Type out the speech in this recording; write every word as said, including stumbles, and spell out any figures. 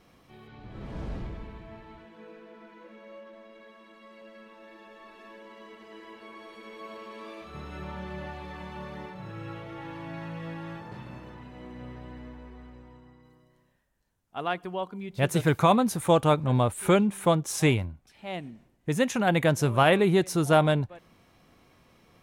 Herzlich willkommen zu Vortrag Nummer fünf von zehn. Wir sind schon eine ganze Weile hier zusammen,